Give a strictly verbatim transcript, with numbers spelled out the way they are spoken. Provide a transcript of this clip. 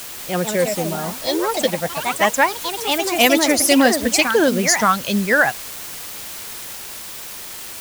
Amateur, Amateur sumo. sumo. And lots of different countries. That's right. Amateur, Amateur, Amateur sumo is particularly strong in Europe.